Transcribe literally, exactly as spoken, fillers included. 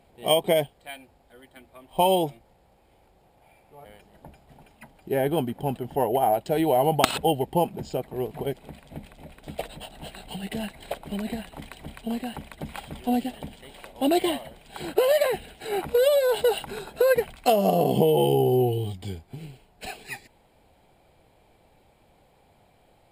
Okay. ten, every ten pumps. Hold. Yeah, they're going to be pumping for a while. I'll tell you what, I'm about to over pump this sucker real quick. Oh my god. Oh my god. Oh my god. Oh my god. Oh my god. Oh my god. Oh my god. Oh, hold.